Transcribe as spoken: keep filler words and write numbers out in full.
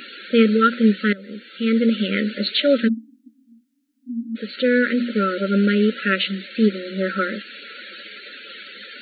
They had walked in silence, hand in hand, as children, the stir and throb of a mighty passion seething in their hearts.